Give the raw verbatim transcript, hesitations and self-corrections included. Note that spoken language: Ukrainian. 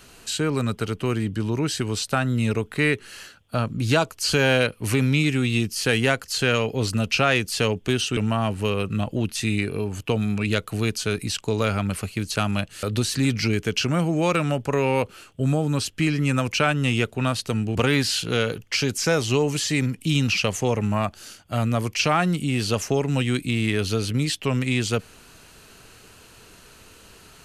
Сили на території Білорусі в останні роки. Як це вимірюється, як це означається, описується в науці, в тому, як ви це із колегами-фахівцями досліджуєте? Чи ми говоримо про умовно спільні навчання, як у нас там був БРИЗ, чи це зовсім інша форма навчань і за формою, і за змістом, і за